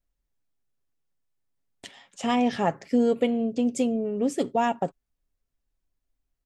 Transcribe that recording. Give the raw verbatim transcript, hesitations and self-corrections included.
ใช่ค่ะคือเป็นจริงๆรู้สึกว่าปัจ